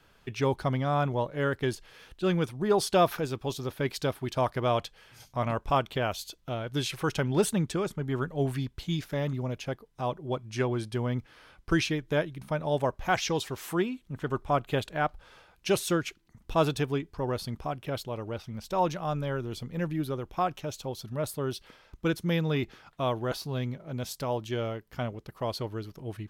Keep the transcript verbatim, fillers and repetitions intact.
Joe coming on while Eric is dealing with real stuff as opposed to the fake stuff we talk about on our podcast. Uh, if this is your first time listening to us, maybe you're an O V P fan, you want to check out what Joe is doing, appreciate that. You can find all of our past shows for free in your favorite podcast app. Just search Positively Pro Wrestling Podcast. A lot of wrestling nostalgia on there. There's some interviews with other podcast hosts and wrestlers, but it's mainly uh, wrestling nostalgia, kind of what the crossover is with O V